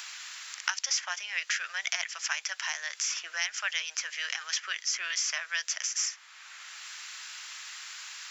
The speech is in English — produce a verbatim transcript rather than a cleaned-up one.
After spotting a recruitment ad for fighter pilots, he went for the interview and was put through several tests.